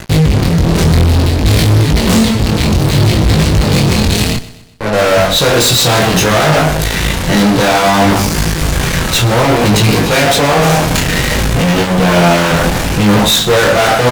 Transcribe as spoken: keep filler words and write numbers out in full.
Uh, set this aside to dry, and um, tomorrow we can take the flaps off and uh, you know, square it back up.